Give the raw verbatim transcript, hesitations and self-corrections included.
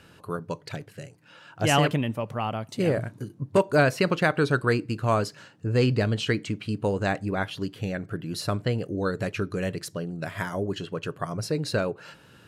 or a book type thing. A yeah, sam- like an info product. Yeah. yeah. Book uh, sample chapters are great because they demonstrate to people that you actually can produce something or that you're good at explaining the how, which is what you're promising. So